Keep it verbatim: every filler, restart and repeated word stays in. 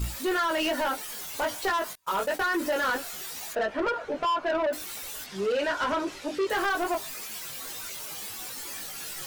अर्जुनालयः पश्चात् आगतान् जनान् प्रथमम् उपाकरोत्, येन अहं कुपितः अभवम्।